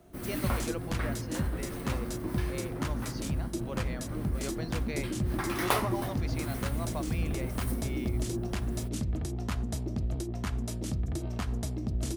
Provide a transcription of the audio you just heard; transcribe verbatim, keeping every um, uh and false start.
Entiendo que yo lo podría hacer desde eh, una oficina, por ejemplo. Yo pienso que yo trabajo en una oficina, tengo una familia y, y